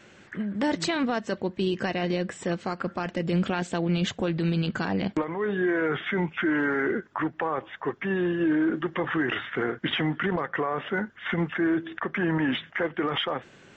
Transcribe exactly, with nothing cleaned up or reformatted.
Dar ce învață copiii care aleg să facă parte din clasa unei școli duminicale? La noi sunt grupați copiii după vârstă. Deci în prima clasă sunt copiii mici, chiar de la șase